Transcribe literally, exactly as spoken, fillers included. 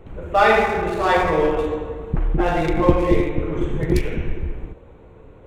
applies to the disciples as he approaching crucifixion.